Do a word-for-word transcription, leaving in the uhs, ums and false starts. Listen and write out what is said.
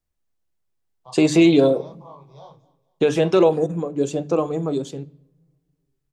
Sí, sí, yo, yo siento lo mismo, yo siento lo mismo, yo siento.